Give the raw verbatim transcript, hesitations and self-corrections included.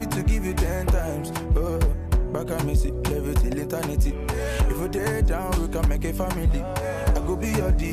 To give you ten times, oh, back at me, see, love you till eternity. If you dare down, we can make a family. I go be your D.